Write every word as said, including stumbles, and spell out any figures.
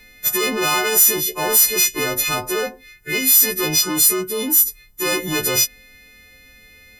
Dem Lars sich ausgesperrt hatte, rief sie den Schlüsseldienst, der ihr das